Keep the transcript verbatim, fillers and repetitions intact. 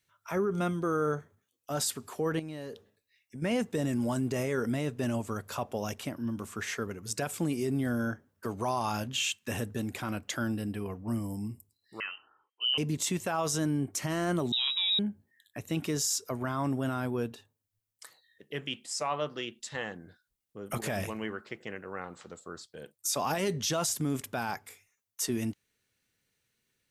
I remember us recording it. It may have been in one day or it may have been over a couple. I can't remember for sure, but it was definitely in your garage that had been kind of turned into a room. Right. Maybe two thousand ten, eleven, I think is around when I would. It'd be solidly ten. Okay. When we were kicking it around for the first bit. So I had just moved back to Indiana.